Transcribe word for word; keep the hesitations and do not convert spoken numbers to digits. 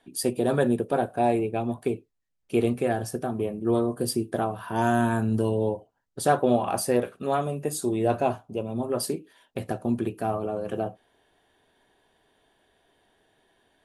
se quieren venir para acá y digamos que quieren quedarse también luego que sí trabajando, o sea, como hacer nuevamente su vida acá, llamémoslo así, está complicado, la verdad.